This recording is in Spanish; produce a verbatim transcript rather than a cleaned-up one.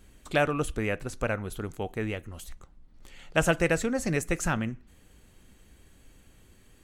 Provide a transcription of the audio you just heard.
claros los pediatras para nuestro enfoque diagnóstico. Las alteraciones en este examen